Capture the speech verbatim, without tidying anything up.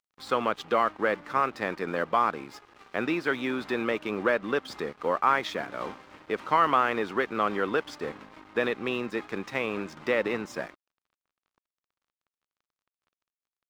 so much dark red content in their bodies, and these are used in making red lipstick or eyeshadow. If carmine is written on your lipstick, then it means it contains dead insects.